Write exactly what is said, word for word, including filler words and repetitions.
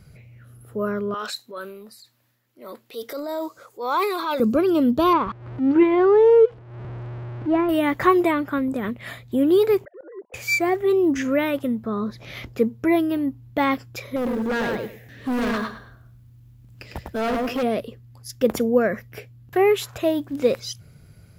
for our lost ones. You know, Piccolo? Well, I know how to bring him back. Really? Yeah, yeah, calm down, calm down. You need a seven Dragon Balls to bring him back to life. Okay, let's get to work. First, take this.